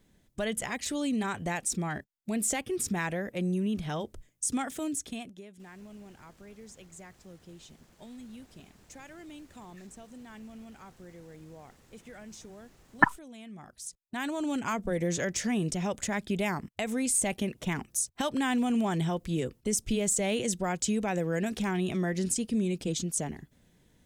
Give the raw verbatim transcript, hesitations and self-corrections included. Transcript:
But it's actually not that smart. When seconds matter and you need help, smartphones can't give nine one one operators exact location. Only you can. Try to remain calm and tell the nine one one operator where you are. If you're unsure, look for landmarks. nine one one operators are trained to help track you down. Every second counts. Help nine one one help you. This P S A is brought to you by the Roanoke County Emergency Communications Center.